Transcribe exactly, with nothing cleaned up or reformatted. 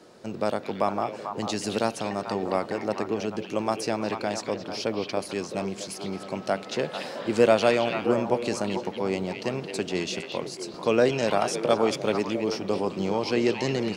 Barack Obama będzie zwracał na to uwagę, dlatego że dyplomacja amerykańska od dłuższego czasu jest z nami wszystkimi w kontakcie i wyrażają głębokie zaniepokojenie tym, co dzieje się w Polsce. Kolejny raz Prawo i Sprawiedliwość udowodniło, że jedynym